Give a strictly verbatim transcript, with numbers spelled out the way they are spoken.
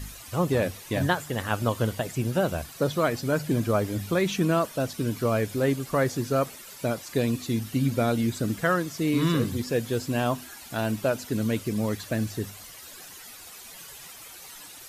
Oh, yeah, yeah. And that's going to have knock-on effects even further. That's right. So that's going to drive inflation up. That's going to drive labor prices up. That's going to devalue some currencies, mm. as we said just now. And that's going to make it more expensive.